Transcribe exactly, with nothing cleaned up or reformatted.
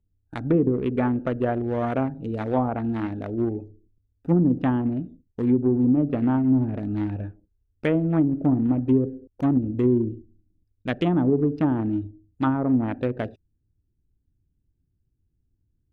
Abedo i gang pa jal wora i awora nga lawur puni cani oyubo wi mejane angara angara pe ngweny kwon madit koni dei latin awobi cani maro ngete ka